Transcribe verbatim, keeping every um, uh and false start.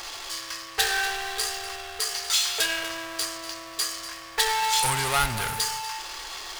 Audio Wonder.